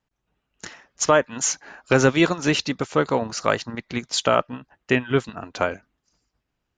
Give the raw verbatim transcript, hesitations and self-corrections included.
Zweitens reservieren sich die bevölkerungsreichen Mitgliedstaaten den Löwenanteil.